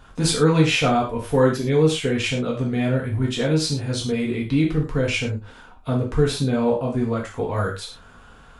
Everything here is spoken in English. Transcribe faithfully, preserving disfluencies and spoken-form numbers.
This early shop affords an illustration of the manner in which Edison has made a deep impression on the personnel of the electrical arts.